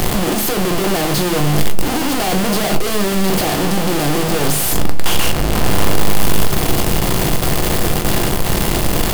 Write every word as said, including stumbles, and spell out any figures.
isi obodo Naijiria. Ndị bi na Abuja enweghị ka ndị bi na Lagos.